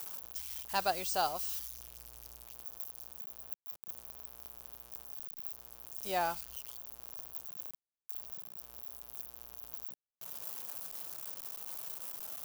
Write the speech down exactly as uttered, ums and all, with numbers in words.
How about yourself? Yeah.